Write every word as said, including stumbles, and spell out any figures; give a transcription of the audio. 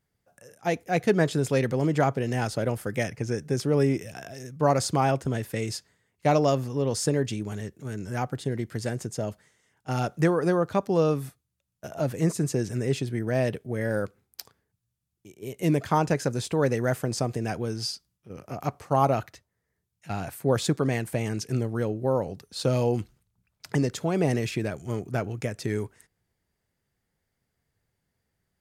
I, I could mention this later, but let me drop it in now so I don't forget, because this really brought a smile to my face. Gotta love a little synergy when it when the opportunity presents itself. Uh, there were there were a couple of of instances in the issues we read where, in the context of the story, they referenced something that was a, a product uh, for Superman fans in the real world. So, in the Toyman issue that we'll, that we'll get to,